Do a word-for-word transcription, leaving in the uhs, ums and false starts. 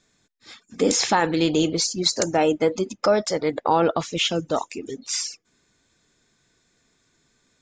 This family name is used on the identity cards and in all official documents.